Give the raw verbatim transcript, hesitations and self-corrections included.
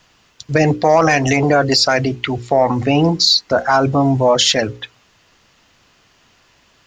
When Paul and Linda decided to form Wings, the album was shelved.